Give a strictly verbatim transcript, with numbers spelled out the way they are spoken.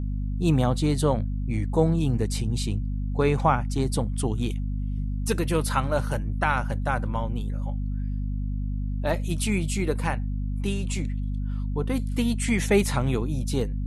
疫苗接种与供应的情形，规划接种作业。这个就藏了很大很大的猫腻了哦。来，一句一句的看。第一句，我对第一句非常有意见